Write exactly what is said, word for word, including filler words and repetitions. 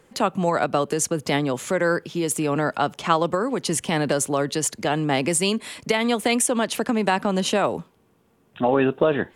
Talk more about this with Daniel Fritter. He is the owner of Caliber, which is Canada's largest gun magazine. Daniel, thanks so much for coming back on the show. Always a pleasure.